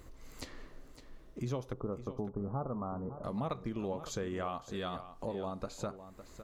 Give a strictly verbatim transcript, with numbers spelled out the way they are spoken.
Isosta kylästä tultiin Härmään Martin luokse ja, ja ollaan tässä